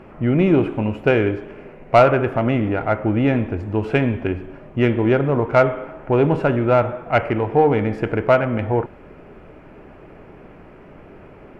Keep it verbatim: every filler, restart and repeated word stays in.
Y unidos con ustedes, padres de familia, acudientes, docentes y el gobierno local, podemos ayudar a que los jóvenes se preparen mejor.